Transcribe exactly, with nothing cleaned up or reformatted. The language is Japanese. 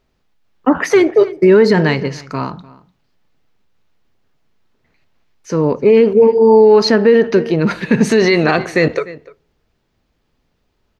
アクセント強いじゃないですか。そう、英語を喋る時のフランス人のアクセント。